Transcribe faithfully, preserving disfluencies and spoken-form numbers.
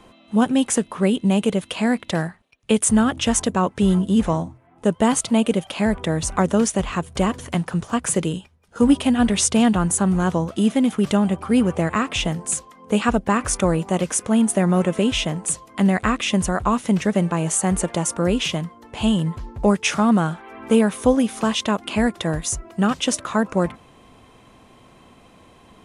What makes a great negative character? It's not just about being evil. The best negative characters are those that have depth and complexity, who we can understand on some level even if we don't agree with their actions. They have a backstory that explains their motivations, and their actions are often driven by a sense of desperation, pain, or trauma. They are fully fleshed out characters, not just cardboard